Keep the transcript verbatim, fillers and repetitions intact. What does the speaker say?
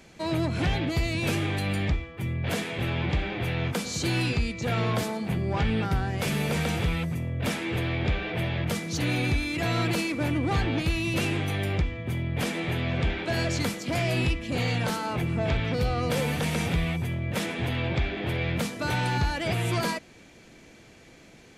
Oh, honey, she don't want mine. She don't even want me, but she's taking off her clothes. But it's like